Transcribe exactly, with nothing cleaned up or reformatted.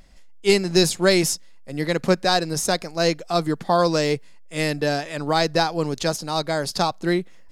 in this race, and you're going to put that in the second leg of your parlay and uh, and ride that one with Justin Allgaier's top three.